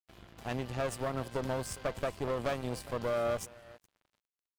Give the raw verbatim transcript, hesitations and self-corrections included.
and it has one of the most spectacular venues for the